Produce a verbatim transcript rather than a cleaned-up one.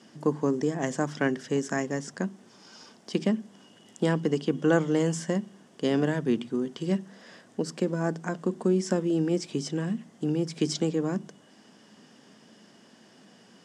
को खोल दिया, ऐसा फ्रंट फेस आएगा इसका। ठीक है, यहाँ पे देखिए ब्लर लेंस है, कैमरा वीडियो है। ठीक है, उसके बाद आपको कोई सा भी इमेज खींचना है। इमेज खींचने के बाद